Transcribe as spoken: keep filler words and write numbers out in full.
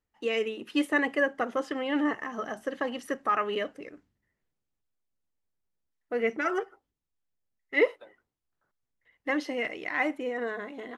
يعني في سنة كده تلتاشر مليون ه- هصرف اجيب ست عربيات يعني. وجهة نظر. ايه. لا مش هي عادي، انا يعني